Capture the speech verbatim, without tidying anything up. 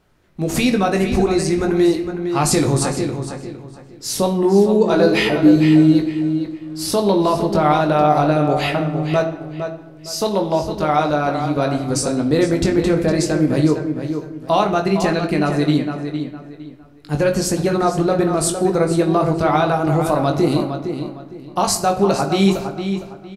मुफीद मदनी फूल इस जीवन में हासिल हो सके। सल्लू अलल हबीब सल्लल्लाहु तआला अला मुहम्मद सल्लल्लाहु तआला अलैहि वालिहि वसल्लम। मेरे मीठे मीठे और प्यारे इस्लामी भाइयों और मदनी चैनल के नाज़रीन, हज़रत सैयदना अब्दुल्लाह बिन मसऊद रज़ियल्लाहु तआला अन्हु फरमाते हैं, अस्दकुल हदीस